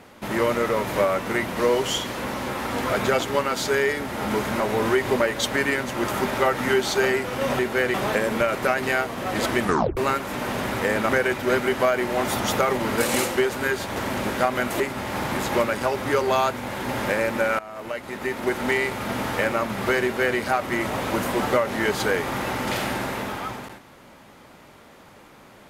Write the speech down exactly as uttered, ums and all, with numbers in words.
the honor of uh, Greek Bros. I just want to say, with Rico, my experience with Footcard U S A, very, and uh, Tanya, it's been excellent. And I'm ready to everybody who wants to start with a new business to come and see. It's going to help you a lot, and uh, like it did with me. And I'm very, very happy with Footcard U S A.